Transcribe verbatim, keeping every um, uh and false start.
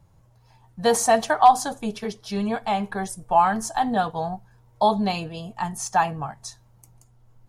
The center also features junior anchors Barnes and Noble, Old Navy, and Stein Mart.